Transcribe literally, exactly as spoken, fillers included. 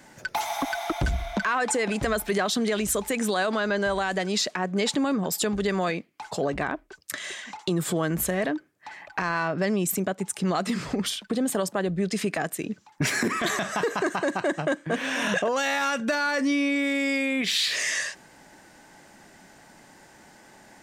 Ahojte, vítam vás pri ďalšom dieli Sociek s Leo. Moje meno je Lea Daniš a dnešným môjim hosťom bude môj kolega, influencer a veľmi sympatický mladý muž. Budeme sa rozprávať o beautifikácii. Lea Daniš!